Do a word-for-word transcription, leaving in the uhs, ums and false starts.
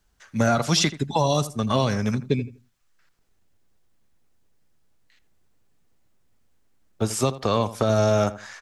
ما يعرفوش يكتبوها اصلا، اه يعني ممكن. بالظبط اه. ف